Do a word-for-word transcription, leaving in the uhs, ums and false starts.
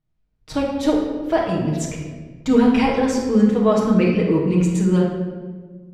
Tryk to for engelsk. Du har kaldt os uden for vores normale åbningstider.